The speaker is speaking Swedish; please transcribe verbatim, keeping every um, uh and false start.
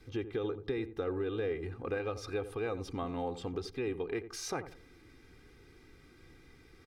Jekyll Data Relay och deras referensmanual som beskriver exakt